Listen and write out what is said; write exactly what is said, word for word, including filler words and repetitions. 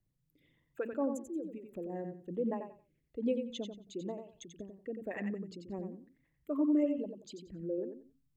Vẫn còn rất nhiều việc phải làm vấn đề này, thế nhưng trong cuộc chiến này chúng ta cần phải ăn mừng chiến thắng, và hôm nay là một chiến thắng lớn.